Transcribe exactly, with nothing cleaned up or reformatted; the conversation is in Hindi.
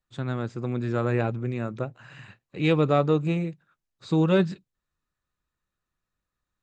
क्वेश्चन है, वैसे तो मुझे ज्यादा याद भी नहीं आता। ये बता दो कि सूरज।